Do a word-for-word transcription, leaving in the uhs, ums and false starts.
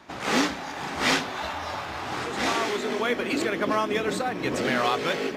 But he's going to come around the other side and get some air off it.